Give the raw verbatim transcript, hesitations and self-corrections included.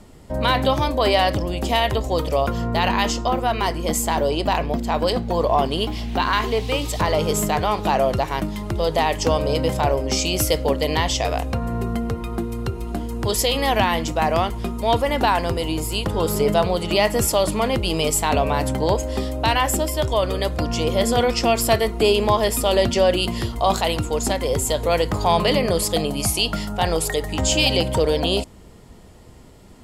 مداحان باید رویکرد خود را در اشعار و مدیح سرایی بر محتوای قرآنی و اهل بیت علیه السلام قرار دهند تا در جامعه به فراموشی سپرده نشود. حسین رنجبران، معاون برنامه‌ریزی، توسعه و مدیریت سازمان بیمه سلامت گفت بر اساس قانون بودجه هزار و چهارصد دی ماه سال جاری آخرین فرصت استقرار کامل نسخه نویسی و نسخه پیچی الکترونیک